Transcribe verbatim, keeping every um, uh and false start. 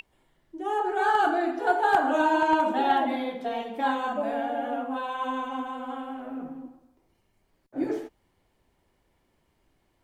Dobrobyt to dobro, że niczejka była. Już